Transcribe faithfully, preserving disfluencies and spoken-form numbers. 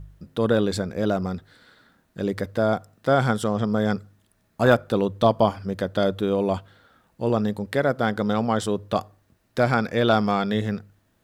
todellisen elämän. Eli tämähän se on se meidän ajattelutapa, mikä täytyy olla, olla niin kuin kerätäänkö me omaisuutta tähän elämään, niihin